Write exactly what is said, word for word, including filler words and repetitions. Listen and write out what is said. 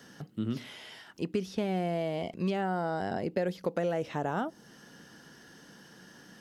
Mm-hmm. Υπήρχε μια υπέροχη κοπέλα, η Χαρά,